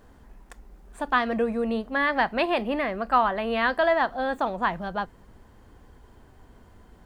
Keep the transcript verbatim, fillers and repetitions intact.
สไตล์มันดูยูนิคมากแบบไม่เห็นที่ไหนมาก่อนอะไรเงี้ยก็เลยแบบเออสงสัยเผื่อแบบ